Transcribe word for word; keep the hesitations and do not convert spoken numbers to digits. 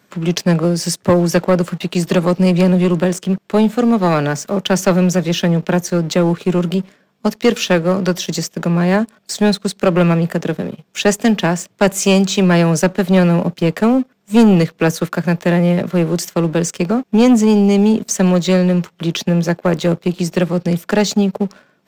Publicznego Zespołu Zakładów Opieki Zdrowotnej w Janowie Lubelskim poinformowała nas o czasowym zawieszeniu pracy oddziału chirurgii od pierwszego do trzydziestego maja w związku z problemami kadrowymi. Przez ten czas pacjenci mają zapewnioną opiekę w innych placówkach na terenie województwa lubelskiego, między innymi w samodzielnym publicznym Zakładzie Opieki Zdrowotnej w Kraśniku,